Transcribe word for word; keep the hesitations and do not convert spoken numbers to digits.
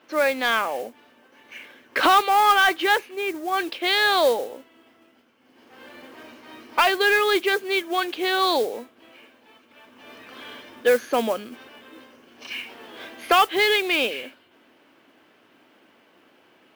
right now. Come on, I just need one kill. I literally just need one kill. There's someone. Stop hitting me.